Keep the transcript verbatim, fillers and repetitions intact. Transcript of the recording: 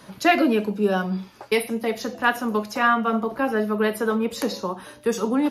Czego nie kupiłam? Jestem tutaj przed pracą, bo chciałam Wam pokazać w ogóle, co do mnie przyszło. To już ogólnie